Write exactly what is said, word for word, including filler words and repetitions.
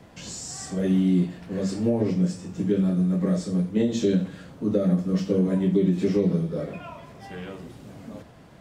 свои возможности, тебе надо набрасывать меньше ударов, но чтобы они были тяжелые удары.